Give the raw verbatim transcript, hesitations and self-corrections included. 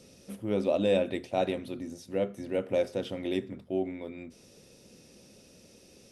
früher so alle, halt, klar, die haben so dieses Rap, diese Rap-Lifestyle schon gelebt mit Drogen und